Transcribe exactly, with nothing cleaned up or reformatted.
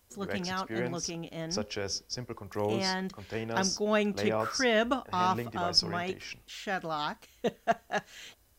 looking out and looking in, such as simple controls, and containers, I'm going to layouts, crib off of Mike Shedlock.